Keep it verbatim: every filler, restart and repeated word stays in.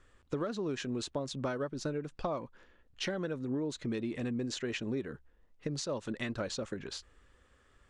The resolution was sponsored by Representative Poe, chairman of the Rules Committee and administration leader, himself an anti-suffragist.